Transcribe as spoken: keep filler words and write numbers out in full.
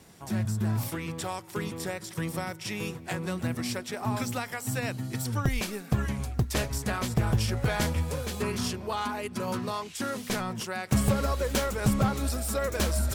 Text now. Free talk, free text, free five G, and they'll never shut you off. Cause like I said, it's free. Text Now's got your back. Nationwide, no long-term contract. So don't be nervous about losing service.